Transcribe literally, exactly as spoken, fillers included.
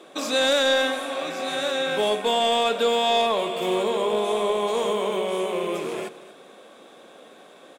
بابا